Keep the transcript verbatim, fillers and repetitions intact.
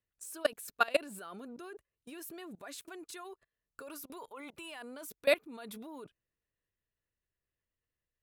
سُہ ایکسپایر زامُت دۄد یُس مےٚ وشفن چیوٚو کوٚرُس بہٕ الٹی اننس پیٹھ مجبور۔